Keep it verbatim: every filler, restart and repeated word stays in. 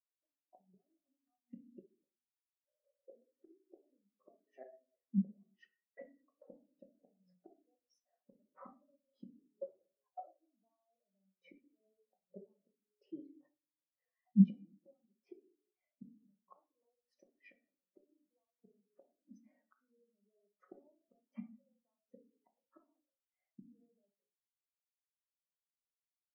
Proszę, bądź tylko experience with prominent teeth, open wide around two rows of blended teeth. Just beyond the teeth, you see the cone-like structure of thin black wooden frames, creating a row of twelve rectangular boxes at the front, near the